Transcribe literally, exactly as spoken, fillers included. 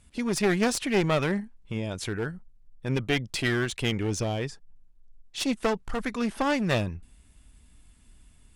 "He was here yesterday, Mother," he answered her, and the big tears came to his eyes. "She felt perfectly fine then."